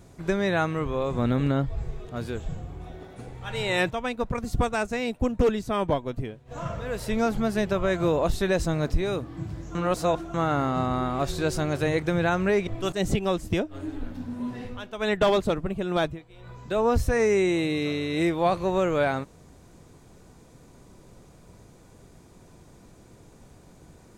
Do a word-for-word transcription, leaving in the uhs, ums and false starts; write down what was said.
एकदमै राम्रो भयो भनौँ न। हजुर। अनि तपाईको प्रतिस्पर्धा चाहिँ कुन टोलीसँग भएको थियो? मेरो सिङ्गल्समा चाहिँ तपाईँको अस्ट्रेलियासँग थियो। हाम्रो सफ्टमा अस्ट्रेलियासँग चाहिँ एकदमै राम्रै त्यो चाहिँ सिङ्गल्स थियो। अनि तपाईँले डबल्सहरू पनि खेल्नु भएको थियो कि? डबल्स चाहिँ वाकओभर भयो।